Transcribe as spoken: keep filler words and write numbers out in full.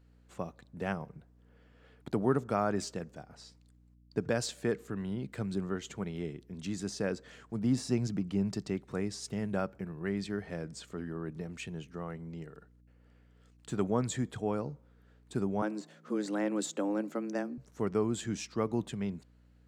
fuck down. But the word of God is steadfast. The best fit for me comes in verse twenty-eight, and Jesus says, when these things begin to take place, stand up and raise your heads, for your redemption is drawing near. To the ones who toil, to the ones whose land was stolen from them, for those who struggle to maintain